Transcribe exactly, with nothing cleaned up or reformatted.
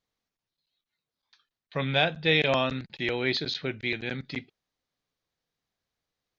From that day on, the oasis would be an empty place.